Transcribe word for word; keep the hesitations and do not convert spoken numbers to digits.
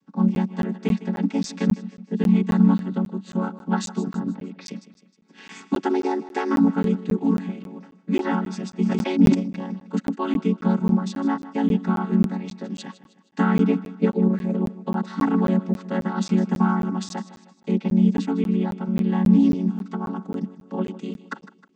on jättänyt tehtävän kesken, joten heitä on mahdoton kutsua vastuunkantajiksi. Mutta miten tämä muka liittyy urheiluun? Virallisesti ei mitenkään, koska politiikka on ruma sana ja likaa ympäristönsä. Taide ja urheilu ovat harvoja puhtaita asioita maailmassa, eikä niitä sovi liata millään niin inhottavalla kuin politiikka.